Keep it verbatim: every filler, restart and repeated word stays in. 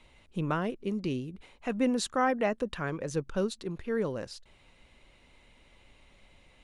He might, indeed, have been described at the time as a post-imperialist.